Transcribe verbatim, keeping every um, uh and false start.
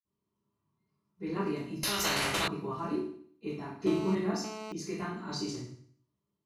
Belarrian itsasgai automatikoa jarri eta klik oneraz hizketan hasi zen.